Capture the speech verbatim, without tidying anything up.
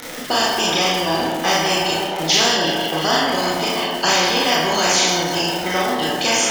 Pas également avec John Van Vogt à l'élaboration des plans de casse.